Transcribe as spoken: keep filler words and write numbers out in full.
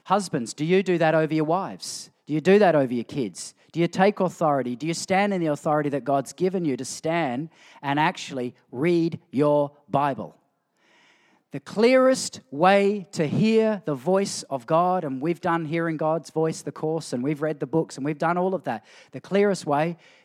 Husbands, do you do that over your wives? Do you do that over your kids? Do you take authority? Do you stand in the authority that God's given you to stand and actually read your Bible? The clearest way to hear the voice of God, and we've done Hearing God's Voice, the course, and we've read the books, and we've done all of that. The clearest way